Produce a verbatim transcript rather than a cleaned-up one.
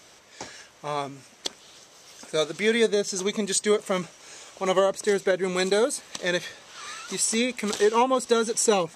Um, so the beauty of this is we can just do it from one of our upstairs bedroom windows, and if you see, it almost does itself.